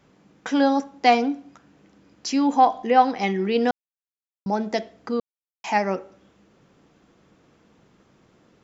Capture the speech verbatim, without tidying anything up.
Cleo Thang, Chew Hock Leong and Leonard Montague Harrod.